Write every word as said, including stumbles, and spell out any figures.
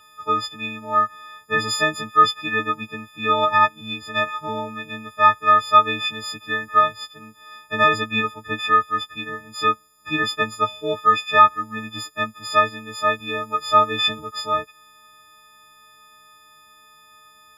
close anymore. There's a sense in First Peter that we can feel at ease and at home in the fact that our salvation is secure in Christ, and, and that is a beautiful picture of First Peter. And so Peter spends the whole first chapter really just emphasizing this idea of what salvation looks like.